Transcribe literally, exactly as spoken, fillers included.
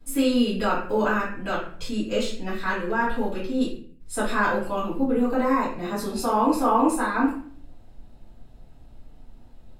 ซี ดอท โอ อาร์ ดอท ที เอช นะคะหรือว่าโทรไปที่สภาองค์กรของผู้บริโภคก็ได้นะคะศูนย์ สอง สอง สาม